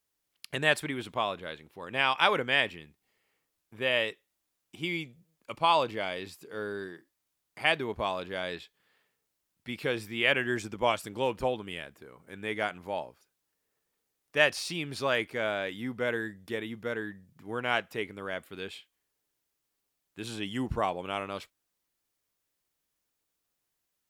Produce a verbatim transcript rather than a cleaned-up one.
And that's what he was apologizing for. Now, I would imagine that he apologized or had to apologize because the editors of the Boston Globe told him he had to, and they got involved. That seems like uh, you better get it. You better. We're not taking the rap for this. This is a you problem, not an us.